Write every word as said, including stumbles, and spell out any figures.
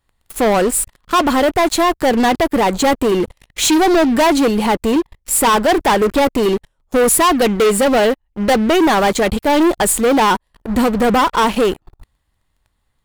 False हा भारताच्या कर्नाटक राज्यातील शिवमोग्गा जिल्ह्यातील सागर तालुक्यातील होसागड्डेजवळ डब्बे नावाच्या ठिकाणी असलेला धबधबा आहे.